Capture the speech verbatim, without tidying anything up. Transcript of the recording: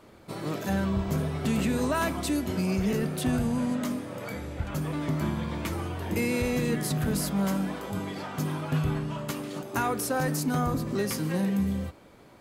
And do you like to be here too? It's Christmas, outside snow's glistening.